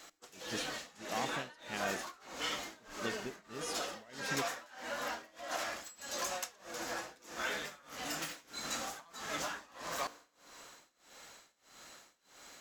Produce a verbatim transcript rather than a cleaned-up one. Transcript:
just the offense has like this wide receiver.